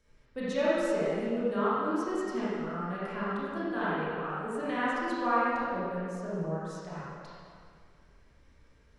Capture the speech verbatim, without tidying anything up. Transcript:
But Job said he would not lose his temper on account of the night it was, and asked his wife to open some more stout.